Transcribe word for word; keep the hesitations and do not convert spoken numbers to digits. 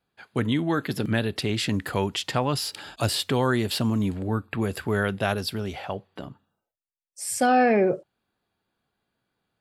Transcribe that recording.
When you work as a meditation coach, tell us a story of someone you've worked with where that has really helped them. So